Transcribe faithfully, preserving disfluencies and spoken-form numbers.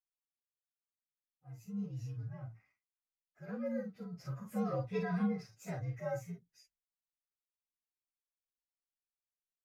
아, 스님이시구나. 그러면은 좀 적극성을 어필을 하면 좋지 않을까 싶